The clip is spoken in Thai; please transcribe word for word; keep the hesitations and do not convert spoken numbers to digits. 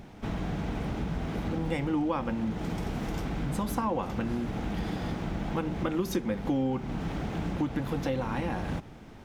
มันไงไม่รู้ว่ะมันเศร้าๆอ่ะมันมันมันรู้สึกเหมือนกูกูเป็นคนใจร้ายอ่ะ